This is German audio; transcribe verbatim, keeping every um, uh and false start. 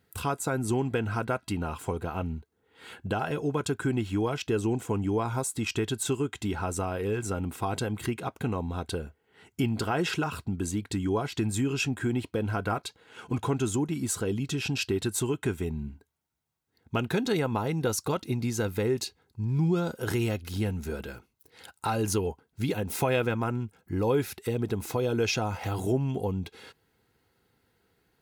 trat sein Sohn Ben-Hadad die Nachfolge an. Da eroberte König Joasch, der Sohn von Joahas, die Städte zurück, die Hazael seinem Vater im Krieg abgenommen hatte. In drei Schlachten besiegte Joasch den syrischen König Ben-Hadad und konnte so die israelitischen Städte zurückgewinnen. Man könnte ja meinen, dass Gott in dieser Welt nur reagieren würde. Also, wie ein Feuerwehrmann läuft er mit dem Feuerlöscher herum und